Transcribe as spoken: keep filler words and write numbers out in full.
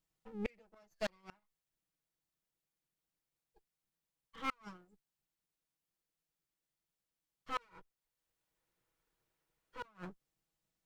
Video calls करेगा। हाँ हाँ हाँ